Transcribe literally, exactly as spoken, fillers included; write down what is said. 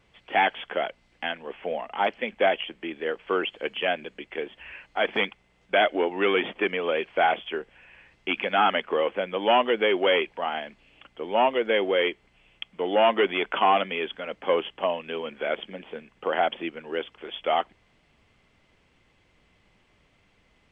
tax cut and reform. I think that should be their first agenda, because I think that will really stimulate faster economic growth. And the longer they wait, Brian, the longer they wait, the longer the economy is going to postpone new investments and perhaps even risk the stock